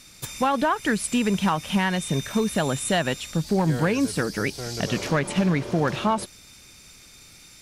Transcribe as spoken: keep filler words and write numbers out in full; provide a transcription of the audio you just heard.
While Doctors Stephen Kalkanis and Kos Elisevich perform brain surgery at Detroit's Henry Ford Hospital,